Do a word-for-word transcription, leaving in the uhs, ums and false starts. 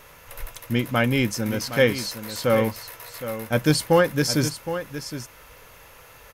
meet my needs in this case. So, so at this point, this is this point, this is